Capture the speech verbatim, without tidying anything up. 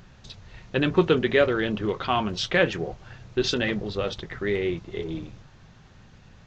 and then put them together into a common schedule. This enables us to create a